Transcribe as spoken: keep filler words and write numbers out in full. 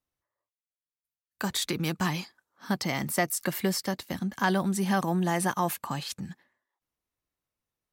»Gott steh mir bei«, hatte er entsetzt geflüstert, während alle um sie herum leise aufkeuchten.